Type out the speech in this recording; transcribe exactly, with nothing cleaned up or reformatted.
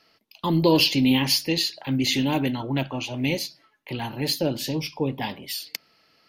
Ambdós cineastes ambicionaven alguna cosa més que la resta dels seus coetanis.